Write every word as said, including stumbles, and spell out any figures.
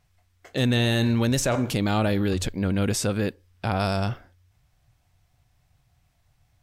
And then when this album came out, I really took no notice of it. Uh,